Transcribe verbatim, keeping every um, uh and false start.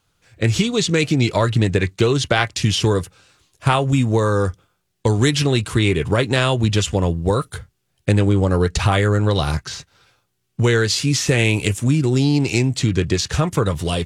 And he was making the argument that it goes back to sort of how we were originally created. Right now, we just want to work and then we want to retire and relax. Whereas he's saying if we lean into the discomfort of life,